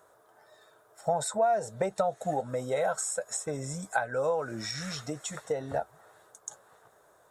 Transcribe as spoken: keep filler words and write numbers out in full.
Françoise Bettencourt-Meyers saisit alors le juge des tutelles.